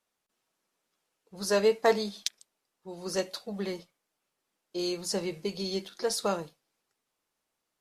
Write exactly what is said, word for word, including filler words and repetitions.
Vous avez pâli, vous vous êtes troublé, et vous avez bégayé toute la soirée.